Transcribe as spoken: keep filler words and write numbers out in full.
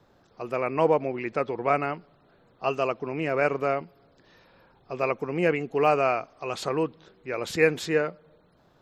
el de la nova mobilitat urbana, el de l'economia verda, el de l'economia vinculada a la salut i a la ciència,